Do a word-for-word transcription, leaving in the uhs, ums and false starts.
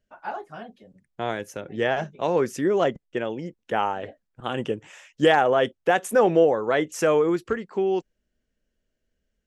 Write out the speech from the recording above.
I like Heineken. All right, so yeah. Oh, so you're like an elite guy, yeah. Heineken. Yeah, like that's no more, right? So it was pretty cool